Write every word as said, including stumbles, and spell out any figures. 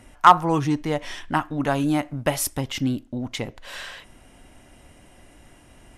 a vložit je na údajně bezpečný účet.